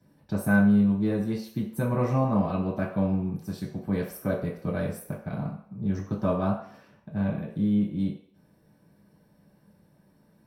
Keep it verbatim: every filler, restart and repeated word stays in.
Czasami lubię zjeść pizzę mrożoną albo taką, co się kupuje w sklepie, która jest taka już gotowa. E, I, i